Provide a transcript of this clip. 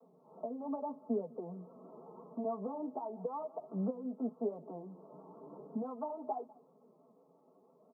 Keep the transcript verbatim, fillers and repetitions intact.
El número siete. noventa y dos veintisiete. noventa